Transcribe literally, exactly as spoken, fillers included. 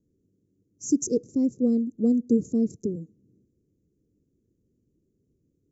six eight five one, one two five two.